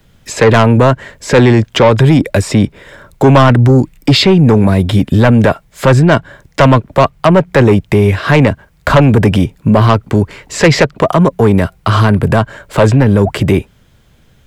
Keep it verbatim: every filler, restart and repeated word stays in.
ꯁꯩꯔꯥꯡꯕ ꯁꯂꯤꯜ ꯆꯧꯙꯨꯔꯤ ꯑꯁꯤ ꯀꯨꯃꯥꯔꯕꯨ ꯏꯁꯩ ꯅꯣꯡꯃꯥꯏꯒꯤ ꯂꯝꯗ ꯐꯖꯅ ꯇꯝꯃꯛꯄ ꯑꯃꯠꯇ ꯂꯩꯇꯦ ꯍꯥꯏꯅ ꯈꯪꯕꯗꯒꯤ ꯃꯍꯥꯛꯄꯨ ꯁꯩꯁꯛꯄ ꯑꯃ ꯑꯣꯏꯅ ꯑꯍꯥꯟꯕꯗ ꯐꯖꯅ ꯂꯧꯈꯤꯗꯦ꯫